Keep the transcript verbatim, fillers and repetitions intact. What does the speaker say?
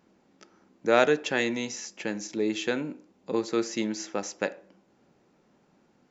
the other Chinese translation also seems suspect